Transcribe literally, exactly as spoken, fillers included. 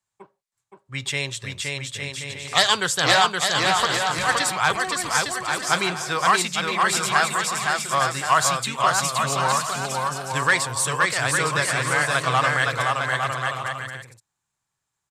We changed things. We changed, changed, changed. I understand. Yeah, I understand. Yeah, yeah, yeah. Participate. I participate. I participate. I mean, the R C G P races have uh, the R C two, R C two, the racers. So racers. I know that like a lot of American, like a lot of American.